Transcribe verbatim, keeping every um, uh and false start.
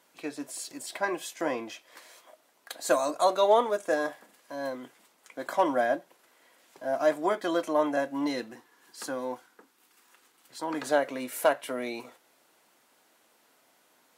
because it's it's kind of strange. So I'll I'll go on with the um, the Conrad. Uh, I've worked a little on that nib, so it's not exactly factory